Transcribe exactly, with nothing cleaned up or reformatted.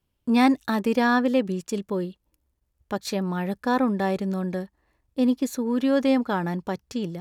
ഞാൻ അതിരാവിലെ ബീച്ചിൽ പോയി, പക്ഷേ മഴക്കാർ ഉണ്ടായിരുന്നോണ്ട് എനിക്ക് സൂര്യോദയം കാണാൻ പറ്റിയില്ല.